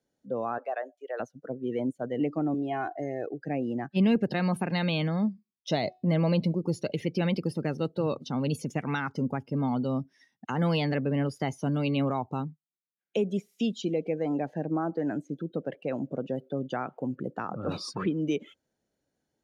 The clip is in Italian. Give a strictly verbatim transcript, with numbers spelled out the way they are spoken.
a garantire la sopravvivenza dell'economia eh, ucraina. E noi potremmo farne a meno? Cioè, nel momento in cui questo, effettivamente questo gasdotto, diciamo, venisse fermato in qualche modo, a noi andrebbe bene lo stesso, a noi in Europa? È difficile che venga fermato innanzitutto perché è un progetto già completato, ah, sì. quindi